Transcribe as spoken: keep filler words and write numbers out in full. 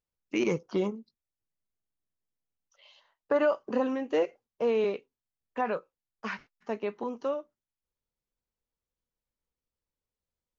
Sí, es que, pero realmente, eh, claro, ¿hasta qué punto?